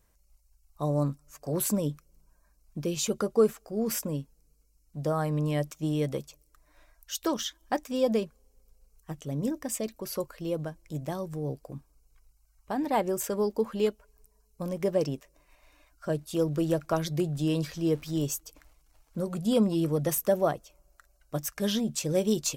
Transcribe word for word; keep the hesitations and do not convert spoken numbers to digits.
А он вкусный? Да еще какой вкусный! Дай мне отведать. Что ж, отведай. Отломил косарь кусок хлеба и дал волку. Понравился волку хлеб. Он и говорит: хотел бы я каждый день хлеб есть. Но где мне его доставать? Подскажи, человече.